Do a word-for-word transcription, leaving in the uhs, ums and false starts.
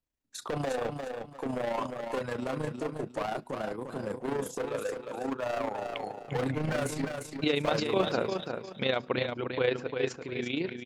Es como, como tener la mente ocupada con algo que me gusta, la lectura o, o el gimnasio. Y hay más cosas. Mira, por ejemplo, puedes escribir